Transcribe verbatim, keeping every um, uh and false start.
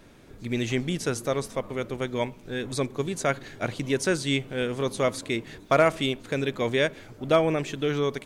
Gminy Ziębice, Starostwa Powiatowego w Ząbkowicach, Archidiecezji wrocławskiej, parafii w Henrykowie udało nam się dojść do takiego